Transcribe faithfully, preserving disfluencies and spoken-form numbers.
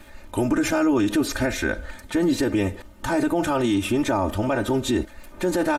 恐怖的杀戮也就此开始。珍妮这边，她也在工厂里寻找同伴的踪迹。正在她